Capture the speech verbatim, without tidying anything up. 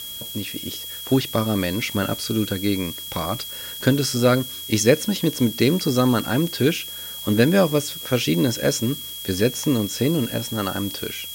nicht wie ich. Furchtbarer Mensch, mein absoluter Gegenpart. Könntest du sagen, ich setze mich jetzt mit dem zusammen an einem Tisch und wenn wir auch was Verschiedenes essen, wir setzen uns hin und essen an einem Tisch.